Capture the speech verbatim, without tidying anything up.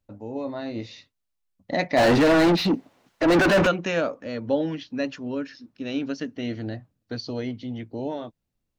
boa, mas. É, cara, geralmente. Também tô tentando ter é, bons networks, que nem você teve, né? A pessoa aí te indicou.